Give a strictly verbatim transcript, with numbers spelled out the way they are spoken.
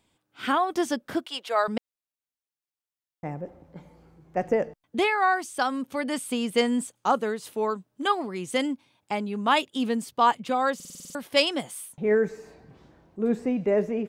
How does a cookie jar make have it? That's it. There are some for the seasons, others for no reason, and you might even spot jars for famous. Here's Lucy, Desi,